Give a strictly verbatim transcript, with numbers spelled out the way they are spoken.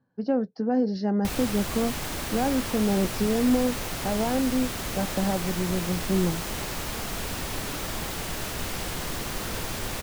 buryo butubahirije amategeko babikomerekeyemo abandi bakahaburira ubuzima.